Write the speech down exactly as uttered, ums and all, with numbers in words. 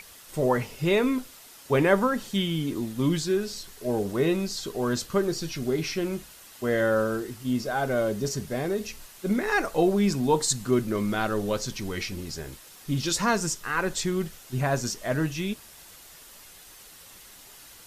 for him, whenever he loses or wins or is put in a situation where he's at a disadvantage, the man always looks good no matter what situation he's in. He just has this attitude, he has this energy.